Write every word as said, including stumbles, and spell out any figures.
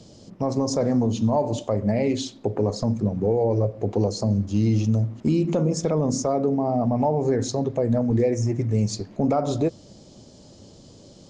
Nós lançaremos novos painéis, população quilombola, população indígena, e também será lançada uma, uma nova versão do painel Mulheres em Evidência, com dados de